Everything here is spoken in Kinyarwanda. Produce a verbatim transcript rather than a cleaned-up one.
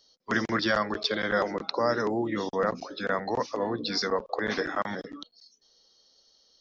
buri muryango ukenera umutware uwuyobora kugira ngo abawugize bakorere hamwe